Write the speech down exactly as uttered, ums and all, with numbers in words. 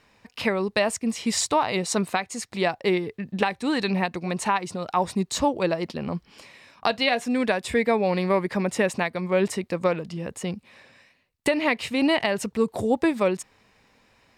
Carol Baskins historie, som faktisk bliver øh, lagt ud i den her dokumentar i sådan noget afsnit to eller et eller andet. Og det er altså nu, der er trigger warning, hvor vi kommer til at snakke om voldtægt og vold og de her ting. Den her kvinde er altså blevet gruppevoldtaget